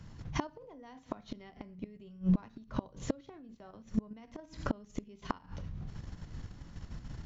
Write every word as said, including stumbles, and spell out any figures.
Helping the less fortunate and building what he called social reserves were matters close to his heart.